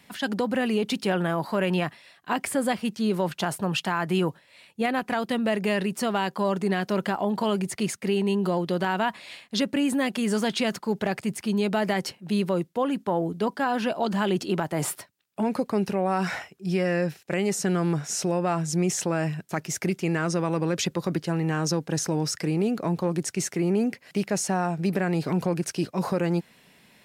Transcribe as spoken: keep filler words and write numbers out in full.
avšak dobre liečiteľné ochorenia, ak sa zachytí vo včasnom štádiu. Jana Trautenberger-Ricová, koordinátorka onkologických screeningov, dodáva, že príznaky zo začiatku prakticky nebadať, vývoj polypov dokáže odhaliť iba test. Onkokontrola je v prenesenom slova zmysle taký skrytý názov, alebo lepšie pochopiteľný názov pre slovo screening, onkologický screening. Týka sa vybraných onkologických ochorení.